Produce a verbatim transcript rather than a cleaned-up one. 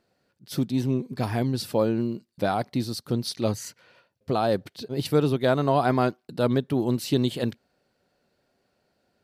zu diesem geheimnisvollen Werk dieses Künstlers bleibt. Ich würde so gerne noch einmal, damit du uns hier nicht ent